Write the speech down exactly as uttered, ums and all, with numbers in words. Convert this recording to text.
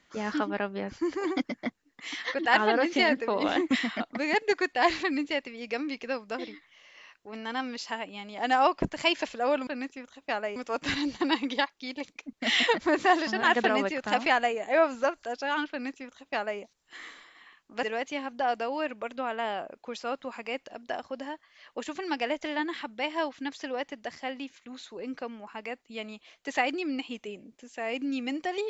يا خبر ابيض. كنت عارفه على ان انت راسي من فوق. هتبقي بجد كنت عارفه ان انت هتبقي جنبي كده في ظهري، وان انا مش ه... يعني انا اه كنت خايفه في الاول ان انت بتخافي عليا، متوتره ان انا اجي احكي لك بس علشان انا اجي عارفه ان انت اضربك بتخافي فاهمة. عليا. ايوه بالظبط، عشان عارفه ان انت بتخافي عليا. بس دلوقتي هبدأ أدور برضو على كورسات وحاجات أبدأ أخدها، وأشوف المجالات اللي أنا حباها، وفي نفس الوقت تدخل لي فلوس وإنكم وحاجات يعني تساعدني من ناحيتين، تساعدني منتلي